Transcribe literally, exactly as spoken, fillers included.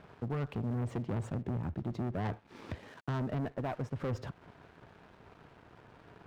working, and I said, yes, I'd be happy to do that. Um, and that was the first time